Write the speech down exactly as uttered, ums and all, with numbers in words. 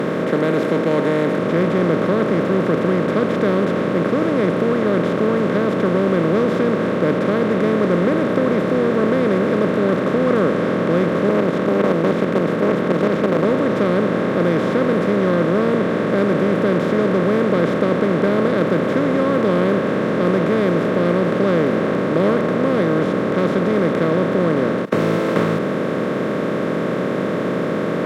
Tremendous football game. J J McCarthy threw for three touchdowns, including a four-yard scoring pass to Roman Wilson that tied the game with a minute thirty-four remaining in the fourth quarter. Blake Corum scored on Michigan's first possession of overtime on a seventeen-yard run, and the defense sealed the win by stopping down at the two-yard line on the game's final play. Mark Myers, Pasadena, California.